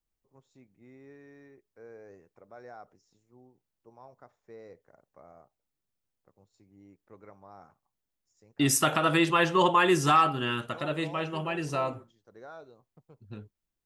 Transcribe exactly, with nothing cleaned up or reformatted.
conseguir é, trabalhar, preciso tomar um café, cara, pra, pra conseguir programar. Sem Isso tá cada café. vez mais normalizado, né? Tá É cada um vez mais dog no normalizado. road, tá ligado?